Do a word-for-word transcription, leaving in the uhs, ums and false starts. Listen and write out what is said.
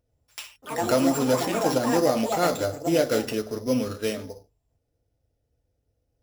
nkamubuuza sente zange rwa mukaaga kuyagarukire kuruga omu rurembo.